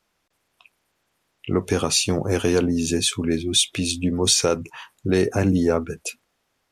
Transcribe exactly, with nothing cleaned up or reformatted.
L'opération est réalisée sous les auspices du Mossad, les Aliyah Bet.